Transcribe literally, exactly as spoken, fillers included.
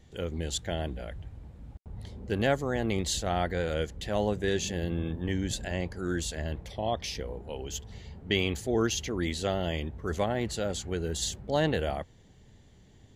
of misconduct. The never-ending saga of television news anchors and talk show hosts being forced to resign provides us with a splendid opportunity